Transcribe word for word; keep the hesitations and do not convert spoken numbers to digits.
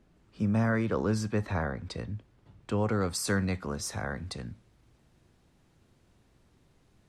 He married Elizabeth Harrington, daughter of Sir Nicholas Harrington.